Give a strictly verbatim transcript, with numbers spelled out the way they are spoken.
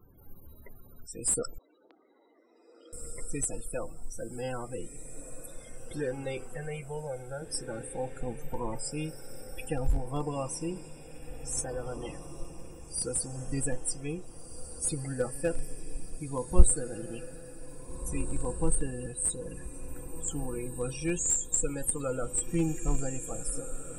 C'est ça. Tu sais, ça le ferme, ça le met en veille. Puis le Enable Unlock, c'est dans le fond quand vous brassez, puis quand vous rebrassez, ça le remet. Ça, si vous le désactivez, si vous le refaites, il va pas se rallumer. Tu sais, il va pas se, se s'ouvrir, il va juste se mettre sur le lock screen quand vous allez faire ça.